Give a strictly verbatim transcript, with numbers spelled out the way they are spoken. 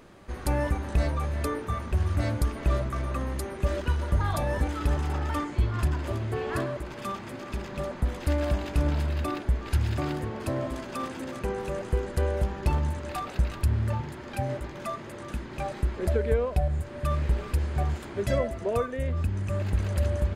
왼쪽이요. 왼쪽 멀리.